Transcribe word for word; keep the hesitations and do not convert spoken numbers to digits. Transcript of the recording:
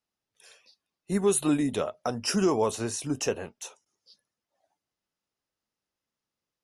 He was the leader and Tudor was his lieutenant.